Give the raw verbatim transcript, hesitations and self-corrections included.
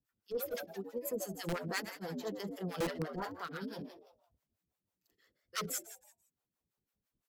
Este timpul să se vorbească încet despre un lepădat ca mine? Îți